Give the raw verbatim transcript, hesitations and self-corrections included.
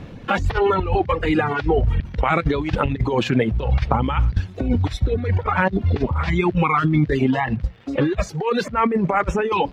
Lakas lang ng loob ang kailangan mo para gawin ang negosyo na ito. Tama? Kung gusto may paraan, kung ayaw maraming dahilan. And last bonus namin para sa'yo,